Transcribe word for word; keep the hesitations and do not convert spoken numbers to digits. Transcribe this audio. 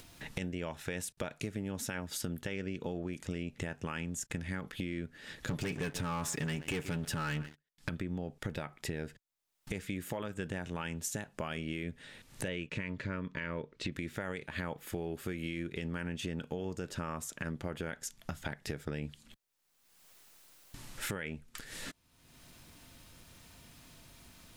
in the office, but giving yourself some daily or weekly deadlines can help you complete the task in a given time and be more productive. If you follow the deadline set by you, they can come out to be very helpful for you in managing all the tasks and projects effectively. Three.